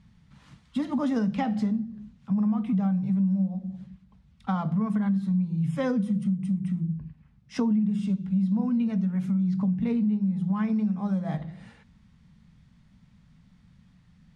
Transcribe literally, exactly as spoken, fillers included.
Just because you're the captain, I'm going to mark you down even more. Uh, Bruno Fernandes, for me, he failed to, to, to, to show leadership. He's moaning at the referees, complaining, he's whining and all of that.